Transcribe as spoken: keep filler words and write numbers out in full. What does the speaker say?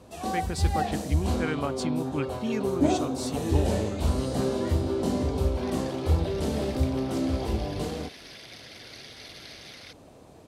Cred că se face trimitere la ținutul Tirului și al Sidonului.